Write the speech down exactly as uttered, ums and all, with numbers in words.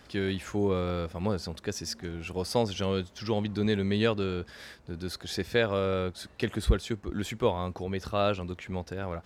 qu'il faut, euh, enfin moi en tout cas c'est ce que je ressens, j'ai toujours envie de donner le meilleur de, de, de ce que je sais faire, euh, quel que soit le, su- le support, hein, un court-métrage, un documentaire, voilà.